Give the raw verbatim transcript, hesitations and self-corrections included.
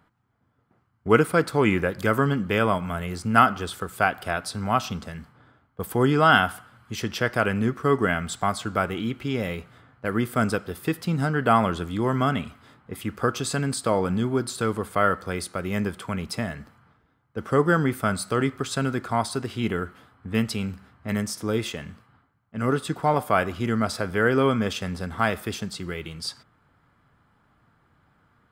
What if I told you that government bailout money is not just for fat cats in Washington? Before you laugh, you should check out a new program sponsored by the E P A that refunds up to fifteen hundred dollars of your money if you purchase and install a new wood stove or fireplace by the end of twenty ten. The program refunds thirty percent of the cost of the heater, venting, and installation. In order to qualify, the heater must have very low emissions and high efficiency ratings.